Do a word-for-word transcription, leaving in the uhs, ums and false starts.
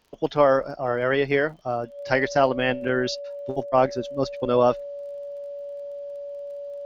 local to our, our area here. Uh, tiger salamanders, bullfrogs, which most people know of.